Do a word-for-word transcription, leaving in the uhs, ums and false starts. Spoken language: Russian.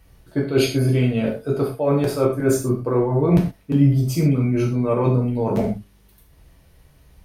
точки зрения, это вполне соответствует правовым и легитимным международным нормам.